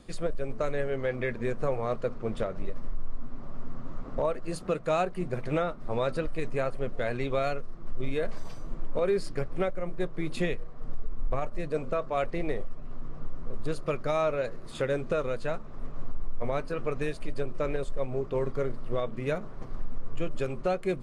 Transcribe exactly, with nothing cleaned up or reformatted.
इसमें जनता ने हमें मैंडेट दिया था वहां तक पहुंचा दिया। और इस प्रकार की घटना हिमाचल के इतिहास में पहली बार हुई है और इस घटनाक्रम के पीछे भारतीय जनता पार्टी ने जिस प्रकार षड्यंत्र रचा, हिमाचल प्रदेश की जनता ने उसका मुंह तोड़कर जवाब दिया। जो जनता के